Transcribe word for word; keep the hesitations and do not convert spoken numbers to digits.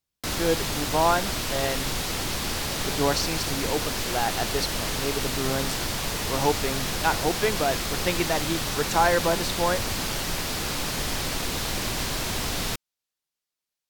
Should move on, and the door seems to be open for that at this point. Maybe the Bruins were hoping, not hoping, but were thinking that he'd retire by this point.